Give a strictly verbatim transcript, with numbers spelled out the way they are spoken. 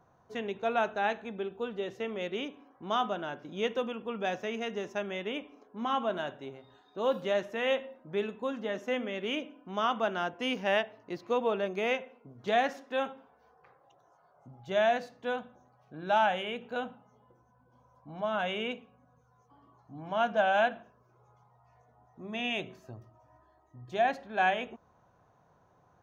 से निकल आता है कि बिल्कुल जैसे मेरी माँ बनाती, ये तो बिल्कुल वैसे ही है जैसा मेरी माँ बनाती है। तो जैसे बिल्कुल जैसे मेरी माँ बनाती है इसको बोलेंगे just just like my mother makes, just like